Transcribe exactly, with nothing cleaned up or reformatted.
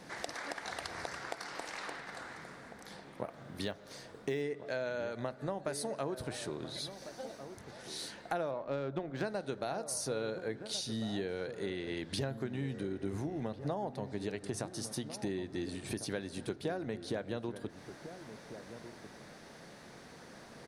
Voilà, bien. Et euh, maintenant, passons à autre chose. Alors, euh, donc Jana Debatz, euh, qui euh, est bien connue de, de vous maintenant en tant que directrice artistique des, des, du Festival des Utopiales, mais qui a bien d'autres